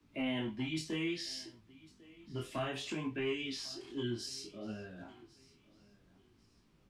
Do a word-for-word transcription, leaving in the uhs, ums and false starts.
And these days, the five-string bass is uh,